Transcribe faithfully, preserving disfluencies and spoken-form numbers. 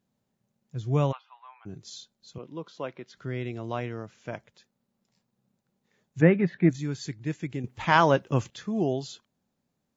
as well as the luminance. So it looks like it's creating a lighter effect. Vegas gives you a significant palette of tools